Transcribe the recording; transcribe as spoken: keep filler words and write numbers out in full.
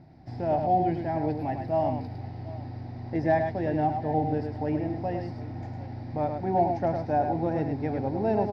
The holders down with my thumb is actually enough to hold this plate in place, but we won't trust that. We'll go ahead and give it a little